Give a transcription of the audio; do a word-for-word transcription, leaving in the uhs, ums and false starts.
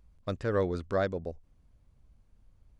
Montero was bribable.